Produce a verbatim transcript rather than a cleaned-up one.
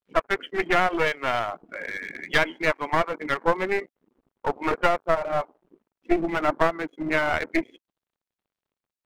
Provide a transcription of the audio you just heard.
θα παίξουμε για άλλο ένα, ε, για άλλη μια εβδομάδα την ερχόμενη, όπου μετά θα φύγουμε να πάμε σε μια επίσης